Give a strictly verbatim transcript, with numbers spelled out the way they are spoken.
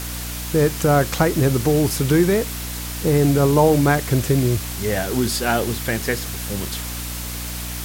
that uh, Clayton had the balls to do that, and the long march continued. Yeah, it was uh, it was a fantastic performance